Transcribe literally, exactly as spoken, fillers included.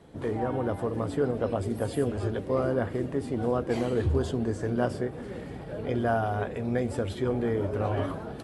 Digamos, la formación o capacitación que se le pueda dar a la gente, si no va a tener después un desenlace en, la, en una inserción de trabajo.